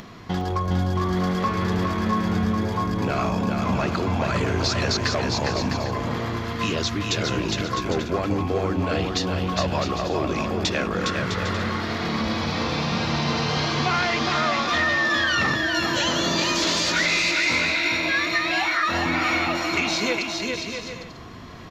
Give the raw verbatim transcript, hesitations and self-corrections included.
Now, Michael Myers has come home. He has returned for one more night of unholy terror. He's hit, he's hit, he's hit.